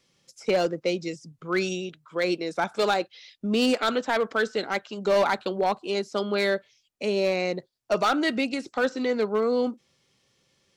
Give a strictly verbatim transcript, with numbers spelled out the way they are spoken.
tell that they just breed greatness. I feel like me, I'm the type of person I can go, I can walk in somewhere, and if I'm the biggest person in the room,